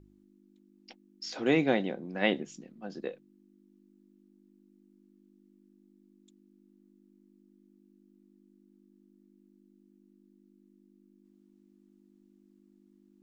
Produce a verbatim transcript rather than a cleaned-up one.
それ以外にはないですね、マジで。